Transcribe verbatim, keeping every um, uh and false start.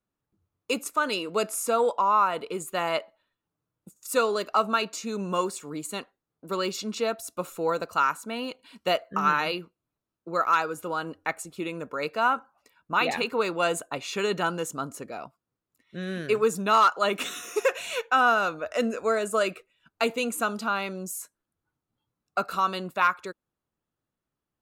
It's funny. What's so odd is that, so like of my two most recent relationships before the classmate that mm-hmm. I, where I was the one executing the breakup, my yeah. takeaway was I should have done this months ago. Mm. It was not like, um, and whereas like, I think sometimes a common factor